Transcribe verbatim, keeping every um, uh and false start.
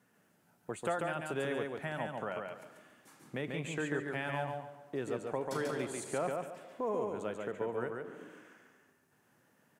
We're starting out today with panel prep. Making sure your panel is appropriately scuffed. Whoa, as I trip over it.